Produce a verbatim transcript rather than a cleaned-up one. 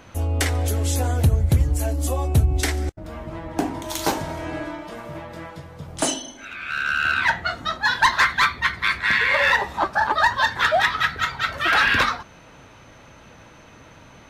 就像用云彩做个枕。